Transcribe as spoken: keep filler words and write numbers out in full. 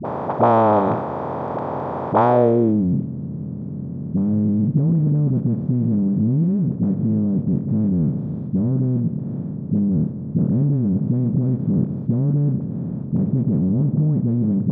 Uh, I I don't even know that this season was needed. I feel like it kind of started in the, the ending in the same place where it started. I think at one point they even